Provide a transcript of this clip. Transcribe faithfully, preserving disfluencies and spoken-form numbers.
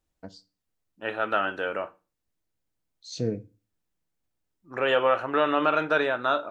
Es- Exactamente, bro. Sí. Rollo, por ejemplo, no me rentaría nada.